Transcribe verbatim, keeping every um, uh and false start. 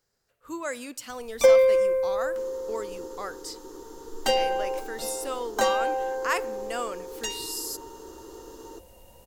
Who are you telling yourself that you are or you aren't? Okay, like for so long, I've known for so